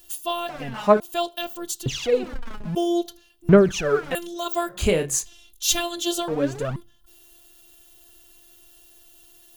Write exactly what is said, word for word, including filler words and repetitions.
fought and heartfelt efforts to shape, mold, nurture, and love our kids challenges our wisdom.